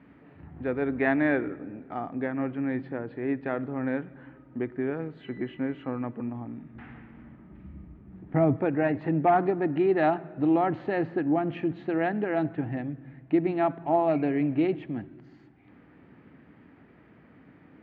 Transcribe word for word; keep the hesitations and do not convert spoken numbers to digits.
যাদের জ্ঞানের জ্ঞান অর্জনের ইচ্ছা আছে, এই চার ধরনের ব্যক্তিরা শ্রীকৃষ্ণের শরণাপন্ন হন। Prabhupada writes, in Bhagavad Gita, the Lord says that one should surrender unto him, giving up all other engagements.